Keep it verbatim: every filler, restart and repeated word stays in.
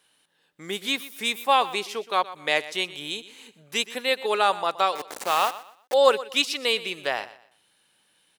मिगी फीफा विश्व कप मैचें गी दिक्खने कोला मता उत्साह होर किश नेईं दिंदा ऐ।